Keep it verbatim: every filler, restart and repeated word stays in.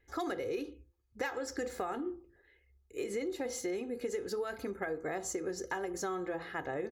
comedy. That was good fun. It's interesting because it was a work in progress. It was Alexandra Haddow,